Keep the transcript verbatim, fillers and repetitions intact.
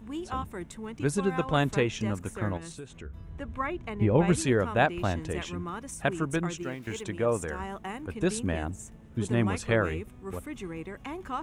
We offer visited the plantation of the Colonel's sister. The, bright and the overseer of that plantation had forbidden strangers to go there, but this man, whose name was Harry, refrigerator and coffee